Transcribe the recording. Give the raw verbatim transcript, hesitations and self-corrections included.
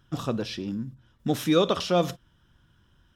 חדשים, מופיעות עכשיו